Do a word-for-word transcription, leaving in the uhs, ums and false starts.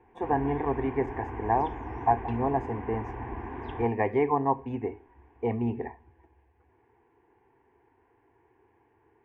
Daniel Rodríguez Castelao acuñó la sentencia: el gallego no pide, emigra.